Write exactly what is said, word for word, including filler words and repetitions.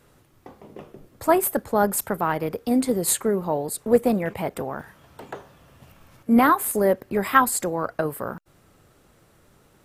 Place the plugs provided into the screw holes within your pet door. Now flip your house door over.